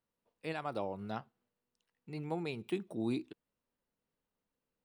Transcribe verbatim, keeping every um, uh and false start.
e la Madonna nel momento in cui